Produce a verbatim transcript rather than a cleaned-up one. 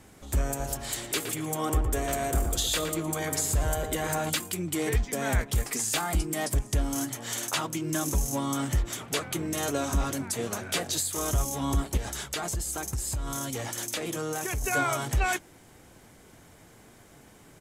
If you want it bad, I'm gonna show you where it's at. Yeah, how you can get it back. Yeah, cause I ain't never done. I'll be number one, working hella hard until I get just what I want. Yeah, rises like the sun, yeah, fatal like a gun.